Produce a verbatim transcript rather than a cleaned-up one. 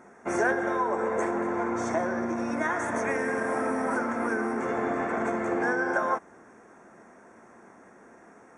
The Lord shall lead us through the